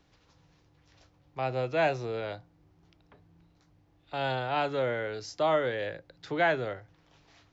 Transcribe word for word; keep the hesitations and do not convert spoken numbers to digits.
But that's another story together.